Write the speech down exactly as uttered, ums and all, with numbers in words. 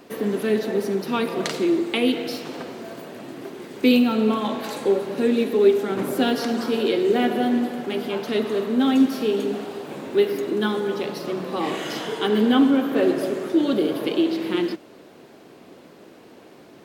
And the voter was entitled to eight. Being unmarked or wholly void for uncertainty, eleven, making a total of nineteen, with none rejected in part. And the number of votes recorded for each candidate